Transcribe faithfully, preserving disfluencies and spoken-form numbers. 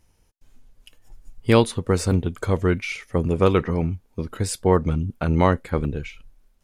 He also presented coverage from the Velodrome with Chris Boardman and Mark Cavendish.